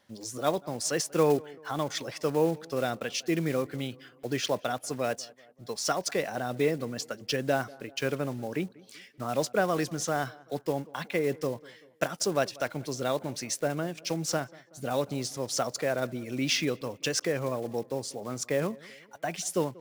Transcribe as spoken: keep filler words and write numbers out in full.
so zdravotnou sestrou Hanou Šlechtovou, ktorá pred štyrmi rokmi odišla pracovať do Saúdskej Arábie, do mesta Džeda pri Červenom mori. No a rozprávali sme sa o tom, aké je to pracovať v takomto zdravotnom systéme, v čom sa zdravotníctvo v Saúdskej Arábii líši od toho českého alebo od toho slovenského. A takisto